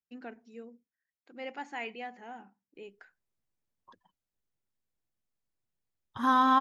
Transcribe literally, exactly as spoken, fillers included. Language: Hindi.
करती हो, तो मेरे पास आइडिया था एक। हाँ,